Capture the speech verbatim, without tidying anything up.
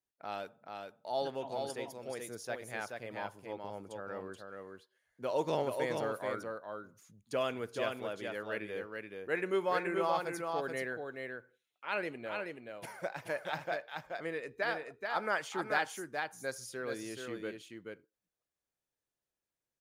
Uh, uh, all of Oklahoma all State's Oklahoma points State's in the second half the second came half off of Oklahoma off turnovers. turnovers. The Oklahoma, the fans, Oklahoma are, fans are, are done with done Jeff Levy. Jeff they're ready to they're ready to ready to move on to, to an offensive coordinator. coordinator. I don't even know. I don't even know. I, I, I mean, at that, I mean, at that, I'm not sure. I'm that's not sure that's necessarily, necessarily the issue, but. The issue, but